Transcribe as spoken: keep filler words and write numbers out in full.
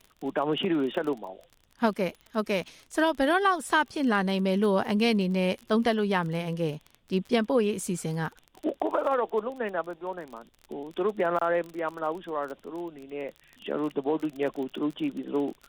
ဟိုတာဝန်ရှိသူတွေဆက်လုပ်မှာပေါ့ဟုတ်ကဲ့ဟုတ်ကဲ့ဆိုတော့ဘယ်တော့လောက်စဖြစ်လာနိုင်မယ်လို့အငယ်အနေနဲ့သုံးသပ်လို့ရမလဲအငယ်ဒီပြန်ပို့ရေးအစီအစဉ်ကကိုဘက်ကတော့ကိုလုံနိုင်တာပဲပြောနိုင်မှာဟိုသူတို့ပြန်လာတယ်ပြန်မလာဘူးဆိုတော့သူတို့အနေနဲ့ကျွန်တော်တို့သဘောတူညီချက်ကိုသူတို့ကြည့်ပြီးသူတို့